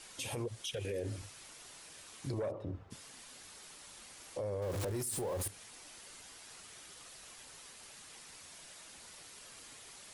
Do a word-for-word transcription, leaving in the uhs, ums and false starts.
حلو شغال دلوقتي. آه باريس وارسنال.